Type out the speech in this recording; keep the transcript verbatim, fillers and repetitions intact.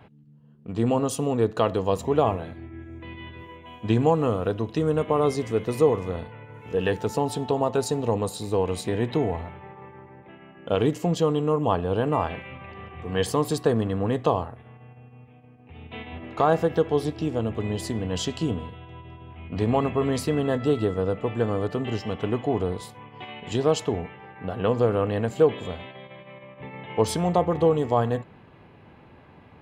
Ndihmon në sëmundjet kardiovaskulare. Ndihmon në reduktimin e parazitëve të zorëve dhe lehtëson simptomat e sindromës së zorës së irrituar. Rrit funksionin normal renal, përmirëson sistemin imunitar. Ka efekte pozitive në përmirësimin e shikimit. Ndihmon në përmirësimin e djegjeve dhe problemeve të ndryshme të lëkurës. Gjithashtu, ndalon dhe rënien e flokëve. Por si mund ta përdorni vajin e